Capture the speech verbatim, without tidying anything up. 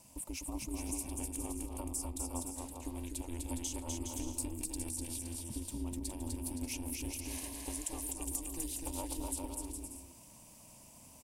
Aufgesprochen als Direktor am Center of Humanitarian Action Vincent, der sich mit humanitärer Hilfe beschäftigt. Er wird hauptsächlich Bereichleiter